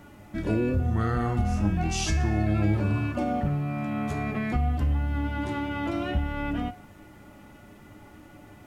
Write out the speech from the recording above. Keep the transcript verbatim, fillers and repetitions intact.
Old man from the store.